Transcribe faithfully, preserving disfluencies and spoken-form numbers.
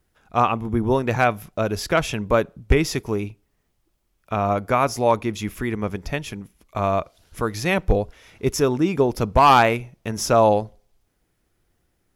uh, I would be willing to have a discussion. But basically, uh, God's law gives you freedom of intention. Uh, for example, it's illegal to buy and sell